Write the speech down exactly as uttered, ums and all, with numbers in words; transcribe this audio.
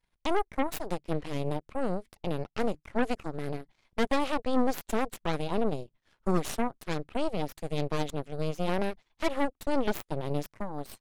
In a course of the campaign, they proved, in an unequivocal manner, that they had been misjudged by the enemy, who a short time previous to the invasion of Louisiana had hoped to enlist them in his cause.